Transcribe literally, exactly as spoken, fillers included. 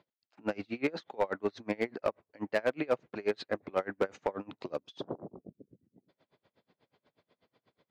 The Nigeria squad was made up entirely of players employed by foreign clubs.